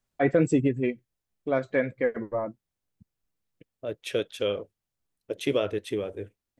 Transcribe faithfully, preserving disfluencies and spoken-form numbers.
Python सीखी थी class tenth के बाद। अच्छा अच्छा। अच्छी बात है, अच्छी बात है।